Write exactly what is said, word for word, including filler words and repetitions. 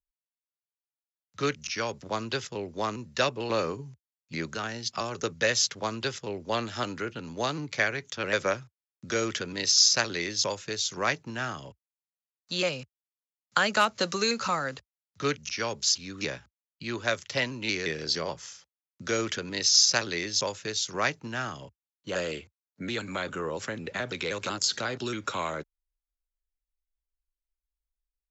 Good job, wonderful one double O. You guys are the best wonderful one hundred and one character ever. Go to Miss Sally's office right now. Yay. I got the blue card. Good job, Suya. You have ten years off. Go to Miss Sally's office right now. Yay. Me and my girlfriend Abigail got sky blue card.